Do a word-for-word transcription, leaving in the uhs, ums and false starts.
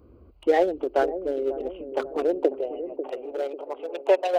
que hay en total de trescientos cuarenta entre, entre libros de promoción interna y